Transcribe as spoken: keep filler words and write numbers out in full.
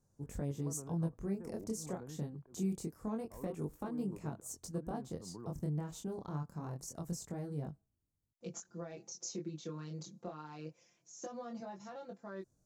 treasures on the brink of destruction due to chronic federal funding cuts to the budget of the National Archives of Australia. It's great to be joined by someone who I've had on the program